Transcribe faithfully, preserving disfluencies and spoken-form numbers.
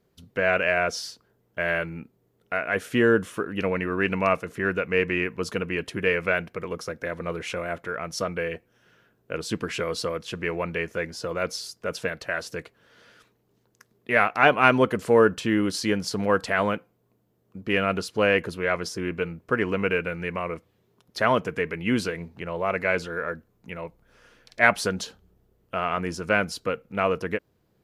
badass, and I, I feared for you know when you were reading them off, I feared that maybe it was going to be a two day event, but it looks like they have another show after on Sunday at a super show, so it should be a one day thing. So that's that's fantastic. Yeah, I'm I'm looking forward to seeing some more talent being on display, because we obviously we've been pretty limited in the amount of talent that they've been using. You know, a lot of guys are, are you know absent uh, on these events, but now that they're getting